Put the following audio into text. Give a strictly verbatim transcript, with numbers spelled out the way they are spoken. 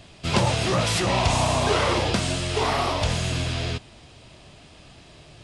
Oppression!